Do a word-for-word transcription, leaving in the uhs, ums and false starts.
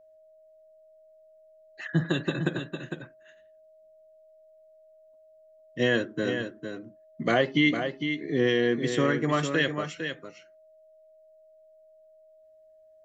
Evet, evet. Evet, evet. Belki belki e, bir sonraki e, bir maçta sonraki yapar. maçta yapar.